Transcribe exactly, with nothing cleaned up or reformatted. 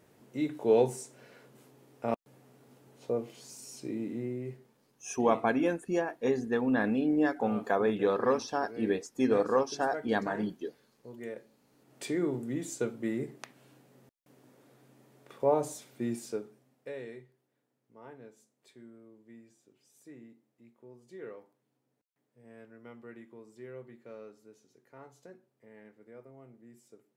equals uh, sub C. Su apariencia es de una niña con cabello rosa y vestido rosa y amarillo. We'll get two V sub B plus V sub A minus two V sub C equals zero. And remember it equals zero because this is a constant, and for the other one, V sub